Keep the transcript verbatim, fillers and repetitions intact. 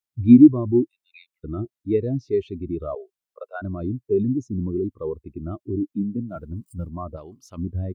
ഗിരിബാബു എന്നറിയപ്പെടുന്ന യെരാ ശേഷഗിരി റാവു പ്രധാനമായും തെലുങ്ക് സിനിമകളിൽ പ്രവർത്തിക്കുന്ന ഒരു ഇന്ത്യൻ നടനും നിർമ്മാതാവും സംവിധായകനും